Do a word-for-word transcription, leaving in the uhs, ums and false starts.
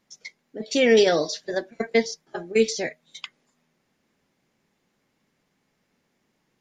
materials for the purpose of research.